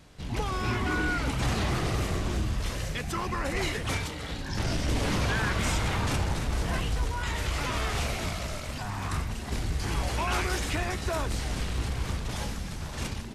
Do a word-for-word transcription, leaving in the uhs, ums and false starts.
It's overheated! Next! Armor kicked us!